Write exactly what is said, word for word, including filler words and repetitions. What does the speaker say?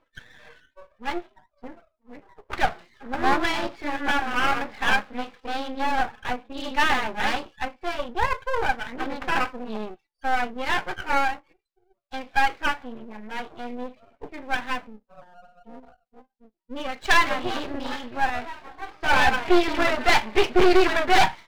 One, two, three, go. One way to my mama's house next thing, yeah, I see a guy, right? I say, yeah, pull over, I'm going to talk to him. So I get out the car and start talking to him, right? And this, this is what happens. He was trying to hit me, but so I beat him with a bat, beat him with a bat.